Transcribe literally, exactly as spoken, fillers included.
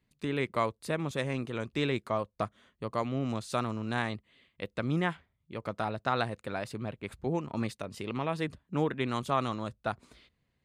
tilikautta, semmoisen henkilön tilikautta, joka on muun muassa sanonut näin, että minä, joka täällä tällä hetkellä esimerkiksi puhun, omistan silmälasit. Nordin on sanonut, että